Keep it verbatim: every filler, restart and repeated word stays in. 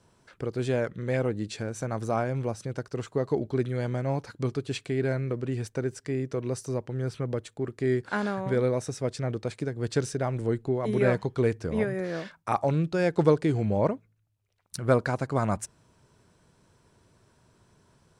protože my rodiče se navzájem vlastně tak trošku jako uklidňujeme, no, tak byl to těžký den, dobrý, hysterický, tohle to zapomněli jsme bačkurky, ano. Vylila se svačina do tašky, tak večer si dám dvojku a bude jo. jako klid, jo. Jo, jo, jo. A on to je jako velký humor, velká taková nac.